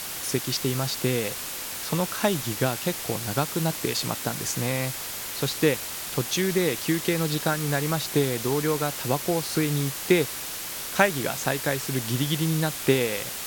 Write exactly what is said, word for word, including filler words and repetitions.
出席していまして、その会議が結構長くなってしまったんですね。そして途中で休憩の時間になりまして、同僚がタバコを吸いに行って会議が再開するギリギリになって